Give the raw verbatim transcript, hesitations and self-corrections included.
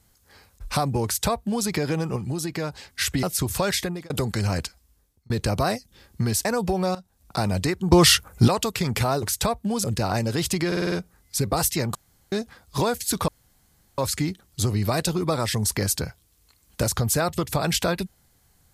Hamburgs Top-Musikerinnen und Musiker spielen zu vollständiger Dunkelheit. Mit dabei Miss Enno Bunger, Anna Depenbusch, Lotto King Karl, Top-Musik und der eine richtige Sebastian K- Rolf Zukowski sowie weitere Überraschungsgäste. Das Konzert wird veranstaltet